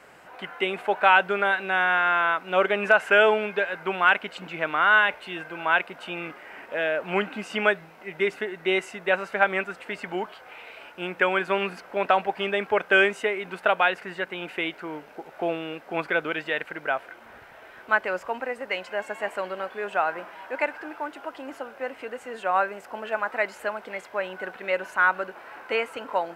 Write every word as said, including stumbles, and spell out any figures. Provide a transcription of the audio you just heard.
que tem focado na, na, na organização do marketing de remates, do marketing é, muito em cima desse, desse, dessas ferramentas de Facebook. Então eles vão nos contar um pouquinho da importância e dos trabalhos que eles já têm feito com, com os criadores de Hereford e Braford. Matheus, como presidente da Associação do Núcleo Jovem, eu quero que tu me conte um pouquinho sobre o perfil desses jovens, como já é uma tradição aqui na Expo Inter, o primeiro sábado, ter esse encontro.